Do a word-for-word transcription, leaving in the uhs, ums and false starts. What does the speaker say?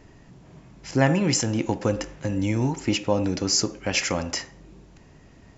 Fleming recently opened A New Fishball Noodle Soup Restaurant